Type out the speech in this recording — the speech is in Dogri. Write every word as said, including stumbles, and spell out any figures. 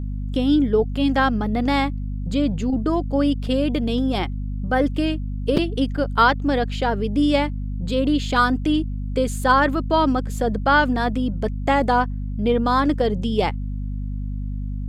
केईं लोकें दा मन्नना ऐ जे जूडो कोई खेढ नेईं ऐ बल्के एह् इक आत्मरक्षा विधि ऐ जेह्ड़ी शांति ते सार्वभौमक सद्भावना दी बत्तै दा निर्माण करदी ऐ।